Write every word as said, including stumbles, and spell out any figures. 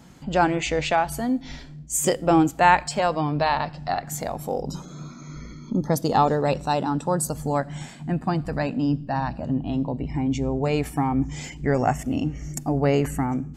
Janu Shirshasan. Sit bones back, tailbone back, exhale, fold. And press the outer right thigh down towards the floor and point the right knee back at an angle behind you, away from your left knee, away from